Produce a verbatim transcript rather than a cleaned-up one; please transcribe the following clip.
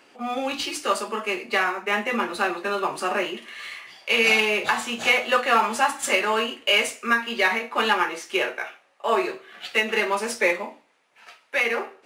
muy chistoso porque ya de antemano sabemos que nos vamos a reír. Eh, así que lo que vamos a hacer hoy es maquillaje con la mano izquierda. Obvio, tendremos espejo, pero